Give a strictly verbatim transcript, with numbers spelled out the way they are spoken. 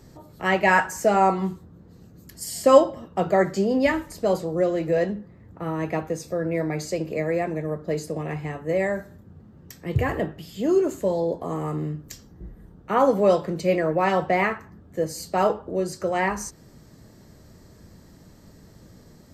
I got some soap, a gardenia. It smells really good. Uh, I got this for near my sink area. I'm going to replace the one I have there. I'd gotten a beautiful um, olive oil container a while back. The spout was glass.